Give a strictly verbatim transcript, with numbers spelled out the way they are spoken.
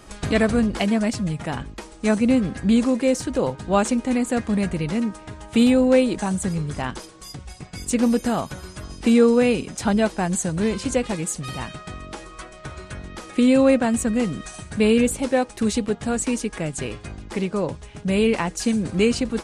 여러분 안녕하십니까? 여기는 미국의 수도 워싱턴에서 보내드리는 브이오에이 방송입니다. 지금부터 브이오에이 저녁 방송을 시작하겠습니다. 브이오에이 방송은 매일 새벽 두 시부터 세 시까지 그리고 매일 아침 네 시부터